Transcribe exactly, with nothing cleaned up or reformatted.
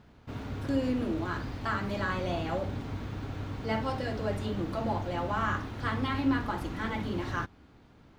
คือหนูอ่ะตามในไลน์แล้วแล้วพอเจอตัวจริงหนูก็บอกแล้วว่าครั้งหน้าให้มาก่อนสิบห้านาทีนะคะ